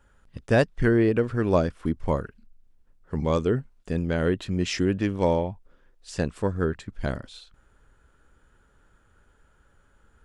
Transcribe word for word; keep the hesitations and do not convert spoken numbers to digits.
At that period of her life we parted. Her mother, then married to Monsieur Duval, sent for her to Paris.